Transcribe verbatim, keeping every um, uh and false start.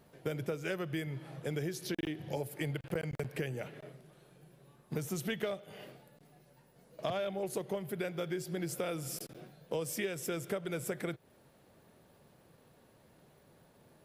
than it has ever been in the history of independent Kenya. Mister Speaker, I am also confident that this minister's or C S S cabinet secretary